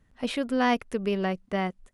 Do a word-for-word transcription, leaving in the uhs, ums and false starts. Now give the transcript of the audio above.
I should like to be like that.